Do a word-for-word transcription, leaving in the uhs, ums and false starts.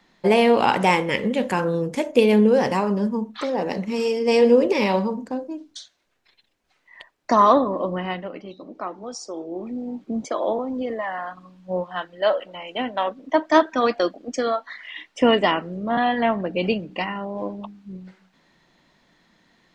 Leo ở Đà Nẵng rồi còn thích đi leo núi ở đâu nữa không? Tức là bạn hay leo núi nào không? Có cái Có, ở ngoài Hà Nội thì cũng có một số chỗ như là Hồ Hàm Lợi này, nhưng mà nó cũng thấp thấp thôi, tớ cũng chưa chưa dám ờ, leo mấy cái đỉnh cao